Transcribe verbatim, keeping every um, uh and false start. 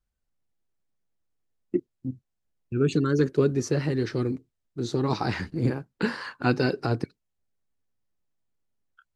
يا باشا انا عايزك تودي ساحل يا شرم بصراحة يعني. هت... هت...